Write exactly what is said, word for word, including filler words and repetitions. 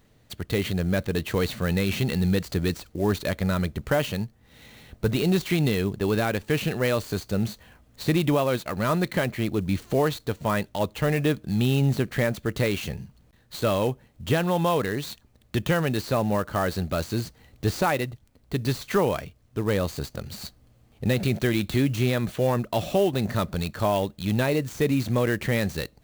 transportation the method of choice for a nation in the midst of its worst economic depression, but the industry knew that without efficient rail systems, city dwellers around the country would be forced to find alternative means of transportation. So, General Motors, determined to sell more cars and buses, decided to destroy the rail systems. In nineteen thirty-two, G M formed a holding company called United Cities Motor Transit.